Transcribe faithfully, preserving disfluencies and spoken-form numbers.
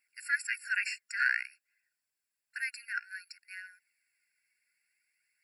At first I thought I should die, but I do not mind it now.